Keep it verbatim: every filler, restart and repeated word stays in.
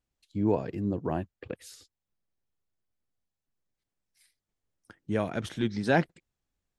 you are in the right place. Yeah, absolutely. Zach,